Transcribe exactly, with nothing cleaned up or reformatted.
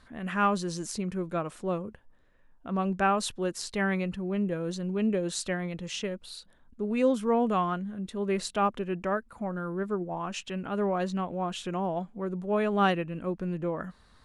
and houses that seemed to have got afloat. Among bowsplits staring into windows and windows staring into ships, the wheels rolled on until they stopped at a dark corner river-washed and otherwise not washed at all, where the boy alighted and opened the door.